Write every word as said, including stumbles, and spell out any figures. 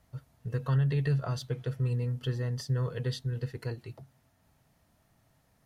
The connotative aspect of meaning presents no additional difficulty.